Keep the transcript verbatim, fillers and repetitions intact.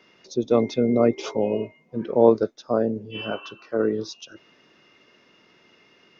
It until nightfall, and all that time he had to carry his jacket.